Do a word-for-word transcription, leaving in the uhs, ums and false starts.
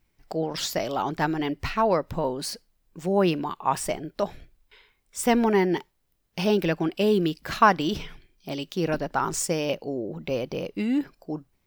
kursseilla on tämmöinen power pose voima-asento. Semmoinen henkilö kuin Amy Cuddy, eli kirjoitetaan C U D D Y,